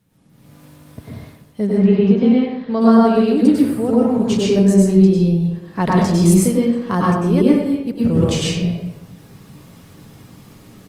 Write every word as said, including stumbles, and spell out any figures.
Зрители, молодые люди в формах учебных заведений, артисты, атлеты и прочие.